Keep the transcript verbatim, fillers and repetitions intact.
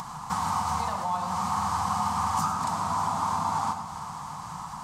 It's been a while.